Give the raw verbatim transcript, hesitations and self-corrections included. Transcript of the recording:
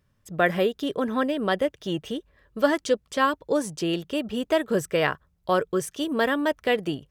बढ़ई की उन्होंने मदद की थी वह चुपचाप उस जेल के भीतर घुस गया और उसकी मरम्मत कर दी।